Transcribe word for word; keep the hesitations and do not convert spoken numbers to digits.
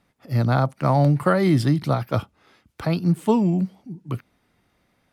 and I've gone crazy like a painting fool